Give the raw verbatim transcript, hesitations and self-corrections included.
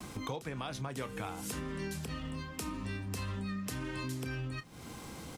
COPE más Mallorca.